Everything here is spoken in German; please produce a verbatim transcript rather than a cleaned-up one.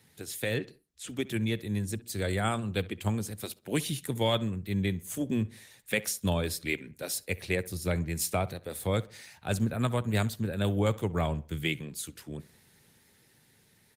das Feld, zubetoniert in den siebziger Jahren und der Beton ist etwas brüchig geworden und in den Fugen wächst neues Leben. Das erklärt sozusagen den Startup-Erfolg. Also mit anderen Worten, wir haben es mit einer Workaround-Bewegung zu tun.